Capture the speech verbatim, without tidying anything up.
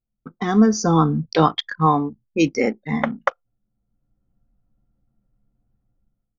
Amazon dot com, he deadpanned.